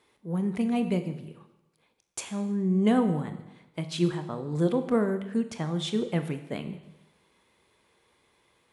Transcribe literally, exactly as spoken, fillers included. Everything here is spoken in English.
One thing I beg of you, tell no one that you have a little bird who tells you everything.